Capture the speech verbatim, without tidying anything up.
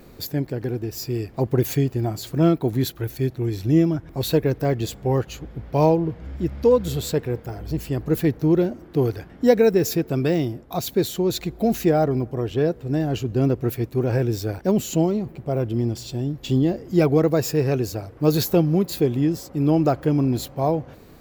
Nós temos que agradecer ao prefeito Inácio Franco, ao vice-prefeito Luiz Lima, ao secretário de esporte, o Paulo, e todos os secretários, enfim, a prefeitura toda. E agradecer também as pessoas que confiaram no projeto, né, ajudando a prefeitura a realizar. É um sonho que Pará de Minas tinha e agora vai ser realizado. Nós estamos muito felizes, em nome da Câmara Municipal.